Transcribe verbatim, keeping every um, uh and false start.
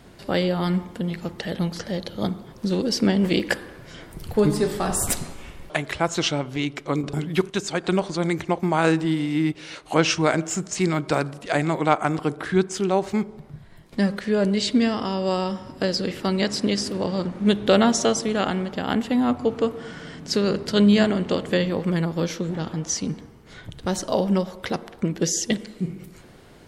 Zwei Jahren bin ich Abteilungsleiterin. So ist mein Weg. Kurz gefasst. Ein klassischer Weg. Und juckt es heute noch so in den Knochen, mal die Rollschuhe anzuziehen und da die eine oder andere Kür zu laufen? Ja, Kür nicht mehr, aber also ich fange jetzt nächste Woche mit Donnerstags wieder an, mit der Anfängergruppe zu trainieren und dort werde ich auch meine Rollschuhe wieder anziehen. Was auch noch klappt ein bisschen.